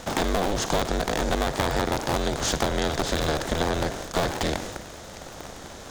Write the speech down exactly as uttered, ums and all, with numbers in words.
en mä usko, että en nämäkään herrat on niin sitä mieltä silleen, että kyllähän ne kaikki